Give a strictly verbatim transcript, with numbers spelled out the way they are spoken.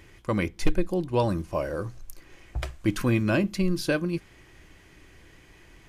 from a typical dwelling fire between nineteen seventy